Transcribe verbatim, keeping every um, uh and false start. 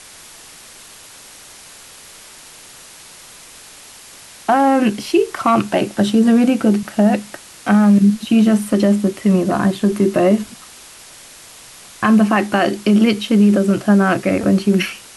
Um, she can't bake, but she's a really good cook. Um, she just suggested to me that I should do both. And the fact that it literally doesn't turn out great when she